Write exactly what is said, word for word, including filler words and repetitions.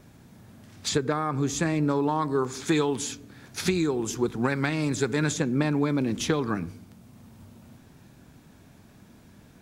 Saddam Hussein no longer fills fields with remains of innocent men, women, and children.